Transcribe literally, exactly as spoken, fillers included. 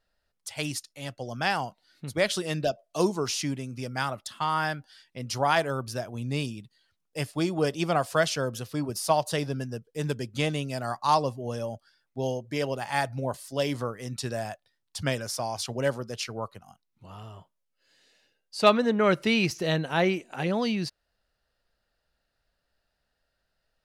taste ample amount. Hmm. So we actually end up overshooting the amount of thyme and dried herbs that we need. If we would, even our fresh herbs, if we would saute them in the in the beginning in our olive oil, we'll be able to add more flavor into that tomato sauce or whatever that you're working on. Wow. So I'm in the Northeast and I, I only use